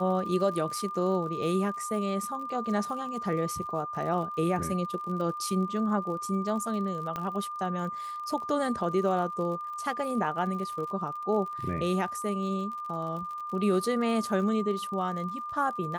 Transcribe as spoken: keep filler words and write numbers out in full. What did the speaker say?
어, 이것 역시도 우리 A 학생의 성격이나 성향에 달려있을 것 같아요. A 네. 학생이 조금 더 진중하고 진정성 있는 음악을 하고 싶다면 속도는 더디더라도 차근히 나가는 게 좋을 것 같고 네. A 학생이 어, 우리 요즘에 젊은이들이 좋아하는 힙합이나